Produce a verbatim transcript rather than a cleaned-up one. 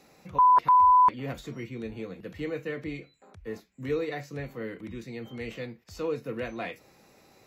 You have superhuman healing. The Pyramid Therapy is really excellent for reducing inflammation. So is the red light.